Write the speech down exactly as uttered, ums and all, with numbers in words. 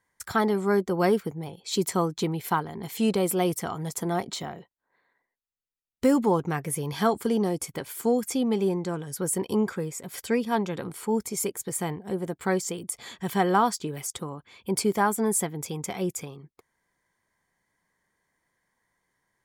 kind of rode the wave with me, she told Jimmy Fallon a few days later on The Tonight Show. Billboard magazine helpfully noted that forty million dollars was an increase of three hundred forty-six percent over the proceeds of her last U S tour in two thousand seventeen to eighteen.